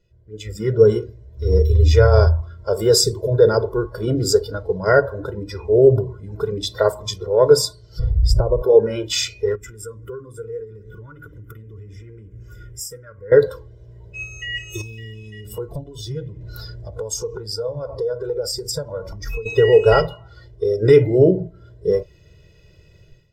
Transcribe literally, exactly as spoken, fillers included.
O indivíduo aí, é, ele já havia sido condenado por crimes aqui na comarca, um crime de roubo e um crime de tráfico de drogas. Estava atualmente é, utilizando tornozeleira eletrônica, cumprindo o regime semiaberto, e foi conduzido, após sua prisão, até a delegacia de Cianorte, onde foi interrogado, é, negou, é,